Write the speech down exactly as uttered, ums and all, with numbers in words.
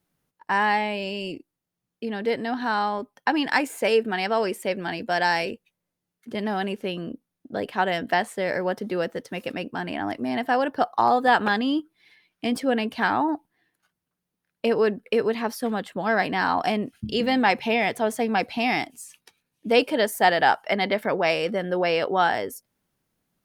I, you know, didn't know how I mean, I saved money, I've always saved money, but I didn't know anything, like, how to invest it or what to do with it to make it make money, and I'm like, "Man, if I would've put all of that money into an account" it would it would have so much more right now, and even my parents I was saying my parents, they coulda set it up in a different way than the way it was.